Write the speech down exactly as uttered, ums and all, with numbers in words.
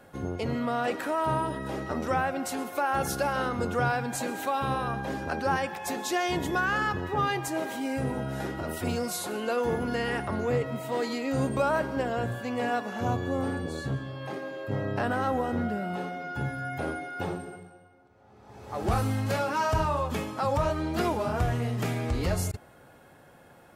In my car, I'm driving too fast, I'm driving too far. I'd like to change my point of view. I feel so lonely, I'm waiting for you, but nothing ever happens, and I wonder, I wonder how, I wonder why. Yes.